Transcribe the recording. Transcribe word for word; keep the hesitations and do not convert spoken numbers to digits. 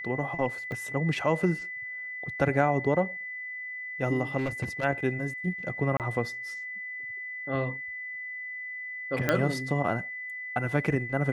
كنت بروح حافظ، بس لو مش حافظ كنت ارجع اقعد ورا. يلا مم. خلص تسمعك للناس دي اكون انا حفظت. اه، طب كان يا حلو. اسطى انا انا فاكر ان انا في